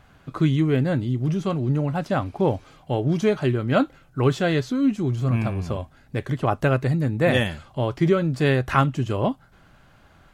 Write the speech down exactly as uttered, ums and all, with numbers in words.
그 이후에는 이 우주선 운용을 하지 않고 어, 우주에 가려면 러시아의 소유주 우주선을 음. 타고서 네, 그렇게 왔다 갔다 했는데 네. 어, 드디어 이제 다음 주죠.